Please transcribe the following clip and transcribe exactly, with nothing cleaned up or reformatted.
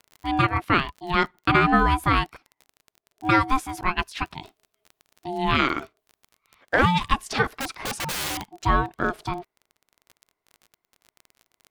We never fight, yeah. And I'm always like, now this is where it gets tricky. Yeah. I, it's tough because Chris and I don't often